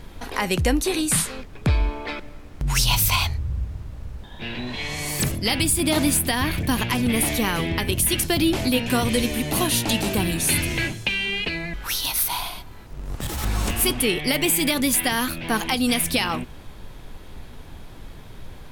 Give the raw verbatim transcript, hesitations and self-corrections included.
Avec Tom Kiris. Oui F M. L'abécédaire des stars par Alina Scow. Avec Six Body, les cordes les plus proches du guitariste. Oui F M. C'était l'abécédaire des stars par Alina Scow.